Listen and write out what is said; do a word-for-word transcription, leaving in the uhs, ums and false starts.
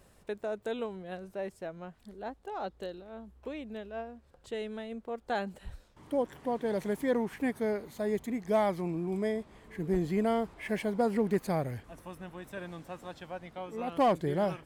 Pe toată lumea, îți dai seama. La toate, la pâine, la ce e mai important. Tot, toate ele. Să le fie rușine că s-a ieftinit gazul în lume și benzina și așa-ți bea joc de țară. Ați fost nevoiți să renunțați la ceva din cauza... La toate, la,